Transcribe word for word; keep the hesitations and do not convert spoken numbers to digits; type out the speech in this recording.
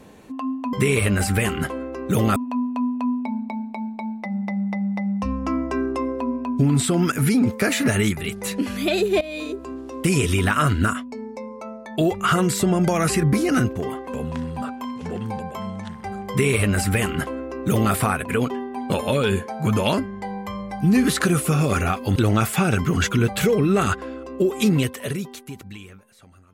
Det är hennes vän, långa. Hon som vinkar så där ivrigt. Hej, hej. Det är lilla Anna. Och han som man bara ser benen på. Bom, bom, bom. Det är hennes vän, långa farbror. Oj, god dag. Nu ska du få höra om långa farbror skulle trolla och inget riktigt blev som han